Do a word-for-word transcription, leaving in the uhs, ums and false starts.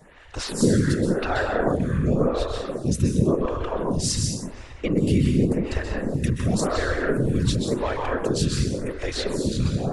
The spirit tired rose as they floated upon the sea, indicating content and prosperity which the white participate if they so desire.